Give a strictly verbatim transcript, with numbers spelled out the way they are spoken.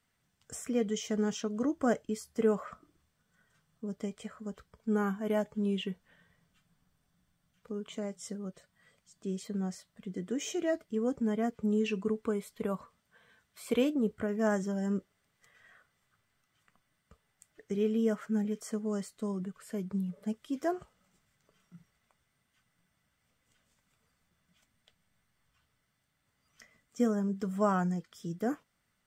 Следующая наша группа из трех вот этих вот на ряд ниже. Получается, вот здесь у нас предыдущий ряд, и вот на ряд ниже группа из трех. В средний провязываем рельефно-лицевой столбик с одним накидом. Делаем два накида.